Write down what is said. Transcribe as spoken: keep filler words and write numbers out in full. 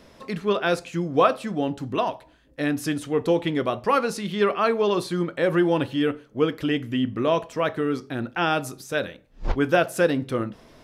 It will ask you what you want to block. And since we're talking about privacy here, I will assume everyone here will click the block trackers and ads setting. With that setting turned